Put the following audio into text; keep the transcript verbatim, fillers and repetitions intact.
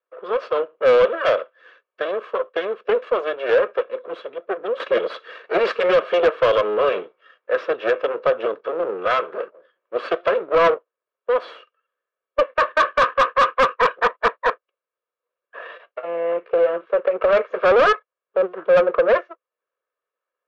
Acusação. Olha, tenho, tenho, tenho que fazer dieta e conseguir perder uns quilos. Eis que minha filha fala, mãe, essa dieta não está adiantando nada. Você está igual. Posso? É, criança tem como é que você falou? Lá no começo?